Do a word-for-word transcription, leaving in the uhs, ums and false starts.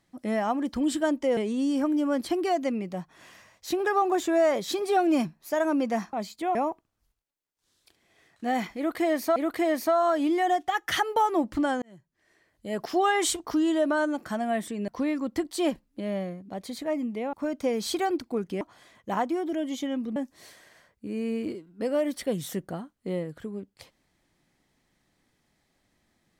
예, 아무리 동시간대 이 형님은 챙겨야 됩니다. 싱글벙글쇼의 신지 형님 사랑합니다. 아시죠? 네, 이렇게 해서 이렇게 해서 일 년에 딱 한 번 오픈하는 예, 구월 십구일에만 가능할 수 있는 구일구 특집 예, 마칠 시간인데요. 코요태의 실현 듣고 올게요. 라디오 들어주시는 분은 이 메가헤르츠가 있을까? 예, 그리고